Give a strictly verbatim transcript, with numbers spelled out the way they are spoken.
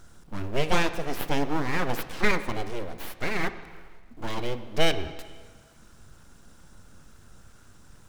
When we got to the stable, I was confident he would stop, but it didn't.